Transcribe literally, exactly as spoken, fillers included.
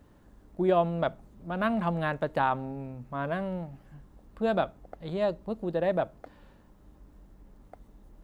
กูยอมแบบมานั่งทำงานประจำมานั่งเพื่อแบบไอ้เหี้ยเพื่อกูจะได้แบบ